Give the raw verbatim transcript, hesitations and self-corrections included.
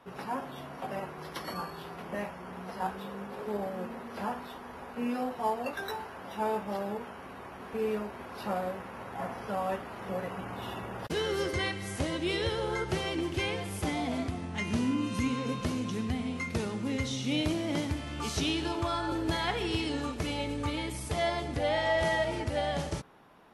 touch, back, touch, back, touch, forward, touch, heel hold, toe hold, heel, toe, outside, quarter inch. Whose lips have you been kissing? And whose ear did you make a wish in? Is she the one that you've been missing, baby?